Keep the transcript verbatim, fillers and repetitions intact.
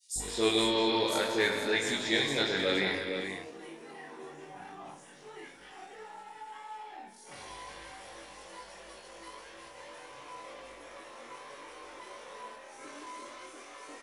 ¿O solo hacer la inscripción sin hacerla bien?